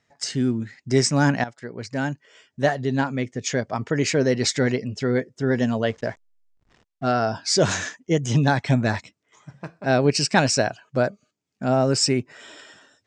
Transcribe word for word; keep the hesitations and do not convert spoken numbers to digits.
to Disneyland after it was done. That did not make the trip. I'm pretty sure they destroyed it and threw it threw it in a lake there. Uh, so it did not come back, uh, which is kind of sad. But uh, let's see.